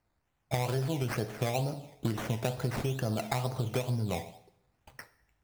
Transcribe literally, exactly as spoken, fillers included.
En raison de cette forme, ils sont appréciés comme arbres d'ornement.